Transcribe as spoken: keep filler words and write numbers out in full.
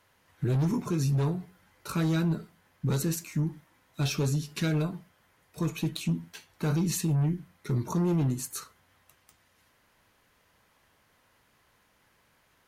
Le nouveau président, Traian Băsescu, a choisi Călin Popescu-Tăriceanu comme Premier ministre.